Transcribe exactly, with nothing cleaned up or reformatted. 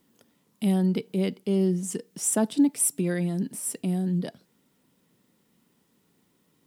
And it is such an experience, and